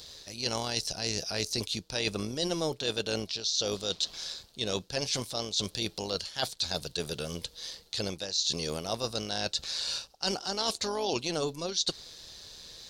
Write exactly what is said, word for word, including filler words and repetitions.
You know, I, th I I think you pay the minimal dividend just so that, you know, pension funds and people that have to have a dividend can invest in you. And other than that, and and after all, you know, most of